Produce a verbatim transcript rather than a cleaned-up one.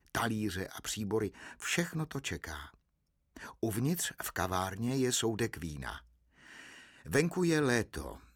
talíře a příbory, všechno to čeká. Uvnitř v kavárně je soudek vína. Venku je léto,